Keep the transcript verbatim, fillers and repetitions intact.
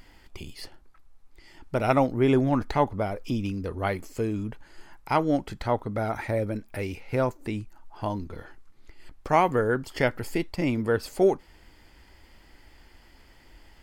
teas. But I don't really want to talk about eating the right food. I want to talk about having a healthy hunger. Proverbs chapter fifteen, verse four.